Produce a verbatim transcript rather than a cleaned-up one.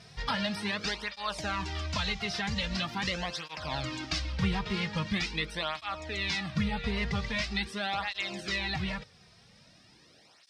And them see a pretty poster. Politician, them no for them a joker. We a paper picnic, we a paper picnic, we a